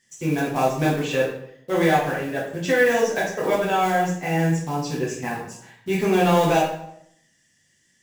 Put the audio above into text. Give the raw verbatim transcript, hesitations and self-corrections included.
STEAM Menopause membership, where we offer in-depth materials, expert webinars, and sponsor discounts. You can learn all about